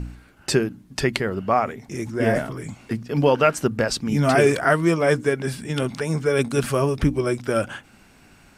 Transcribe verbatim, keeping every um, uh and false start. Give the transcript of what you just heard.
to take care of the body. Exactly. Yeah. Well, that's the best meat. You know, too. I I realize that it's, you know, things that are good for other people, like the